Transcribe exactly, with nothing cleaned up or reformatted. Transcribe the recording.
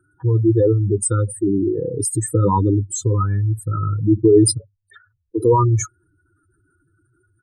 ودي تقريبا بتساعد في استشفاء العضلات بسرعة يعني، فدي كويسة. وطبعا مش